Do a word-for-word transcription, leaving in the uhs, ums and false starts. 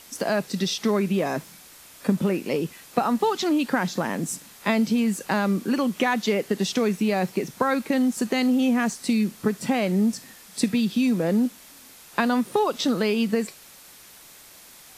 the Earth to destroy the Earth completely. But unfortunately, he crash lands, and his um, little gadget that destroys the Earth gets broken, so then he has to pretend to be human. And unfortunately, there's